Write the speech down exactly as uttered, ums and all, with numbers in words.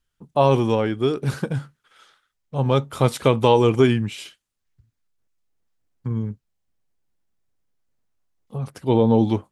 Ağrı Dağı'ydı. Ama Kaçkar Dağları da iyiymiş. Hmm, artık olan oldu.